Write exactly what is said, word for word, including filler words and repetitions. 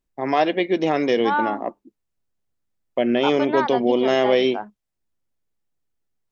हमारे पे क्यों ध्यान दे रहे हो इतना हाँ, अब? पर नहीं, उनको अपना तो अलग ही बोलना है चलता है भाई। इनका।